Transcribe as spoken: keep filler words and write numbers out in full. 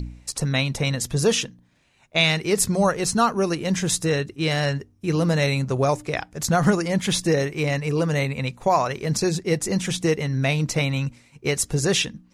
to maintain its position. And it's more, it's not really interested in eliminating the wealth gap. It's not really interested in eliminating inequality. It's, it's interested in maintaining its position.